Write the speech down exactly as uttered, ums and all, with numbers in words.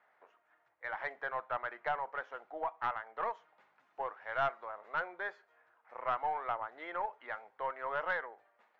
El agente norteamericano preso en Cuba, Alan Gross, por Gerardo Hernández, Ramón Labañino y Antonio Guerrero.